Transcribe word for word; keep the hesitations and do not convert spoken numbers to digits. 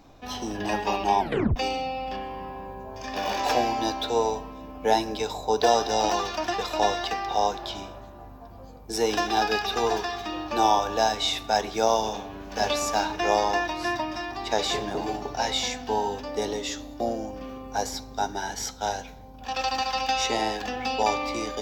کینه و نام خون تو رنگ خدا داد به خاک پاکی، زینب تو نالش فریاد در صحراست، چشم او اشک و دلش خون از غم اصغر. شمر با تیغ